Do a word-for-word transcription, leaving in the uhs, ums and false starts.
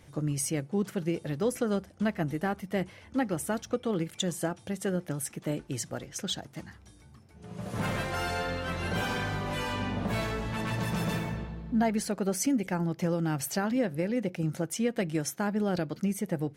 Комисија го утврди редоследот на кандидатите на гласачкото ливче за претседателските избори. Слушајте на. Највисокото синдикално тело на Австралија вели дека инфлацијата ги оставила работниците во